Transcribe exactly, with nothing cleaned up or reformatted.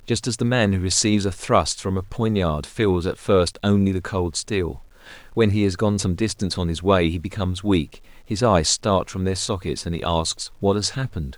just as the man who receives a thrust from a poignard feels at first only the cold steel. When he has gone some distance on his way, he becomes weak, his eyes start from their sockets, and he asks, "What has happened?"